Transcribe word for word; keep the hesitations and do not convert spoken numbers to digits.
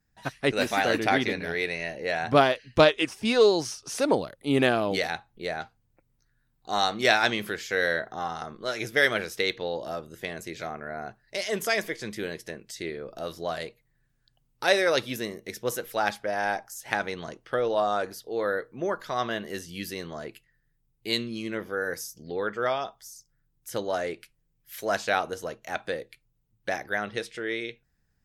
I, I finally talked you into it. reading it. Yeah, but but it feels similar, you know. Yeah, yeah, um, yeah. I mean, for sure. Um, like it's very much a staple of the fantasy genre and, and science fiction to an extent too. Of like either like using explicit flashbacks, having like prologues, or more common is using like in-universe lore drops to like flesh out this like epic background history.